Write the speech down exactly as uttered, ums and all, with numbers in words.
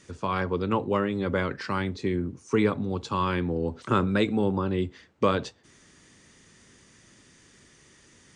five, or they're not worrying about trying to free up more time or um, make more money, but